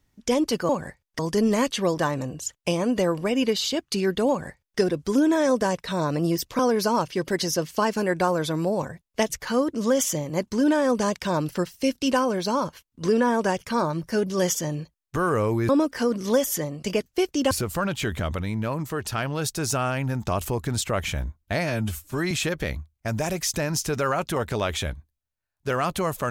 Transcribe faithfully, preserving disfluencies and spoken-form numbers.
Denticore, golden natural diamonds, and they're ready to ship to your door. Go to Blue Nile dot com and use Prowlers off your purchase of five hundred dollars or more. That's code LISTEN at Blue Nile dot com for fifty dollars off. Blue Nile dot com, code LISTEN. Burrow is promo code LISTEN to get fifty dollars. It's a furniture company known for timeless design and thoughtful construction, and free shipping. And that extends to their outdoor collection. Their outdoor furniture